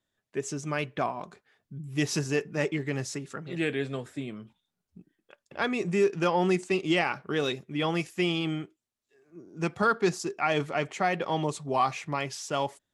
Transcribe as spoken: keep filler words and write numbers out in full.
This is my dog. This is it that you're going to see from him. Yeah, there's no theme. I mean, the the only thing, yeah, really, the only theme, the purpose, I've I've tried to almost wash myself